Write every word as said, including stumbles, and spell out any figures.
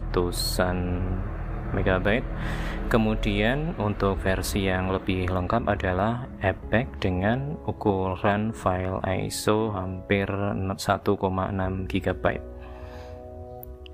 ratusan megabyte. Kemudian untuk versi yang lebih lengkap adalah ePack dengan ukuran file I S O hampir satu koma enam gigabyte.